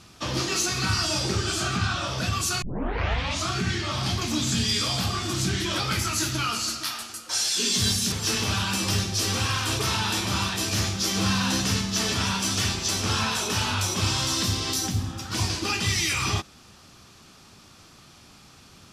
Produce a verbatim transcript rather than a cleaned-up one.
Puño cerrado, puño cerrado, dedos cerrados, arriba, hombro fruncido, hombro fruncido, cabeza hacia atrás.